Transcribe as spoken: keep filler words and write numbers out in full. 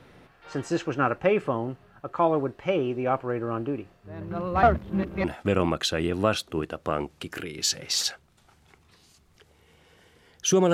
Since this was not a payphone, a caller would pay the operator on duty. Veronmaksajien vastuita pankkikriiseissä.